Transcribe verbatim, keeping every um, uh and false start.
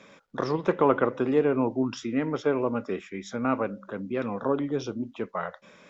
Resulta que la cartellera en alguns cinemes era la mateixa, i s'anaven canviant els rotlles a mitja part.